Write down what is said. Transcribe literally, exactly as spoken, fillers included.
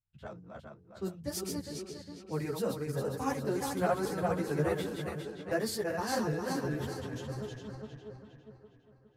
So this is what you observe, because the particles travel in a particular direction. That is a parallel.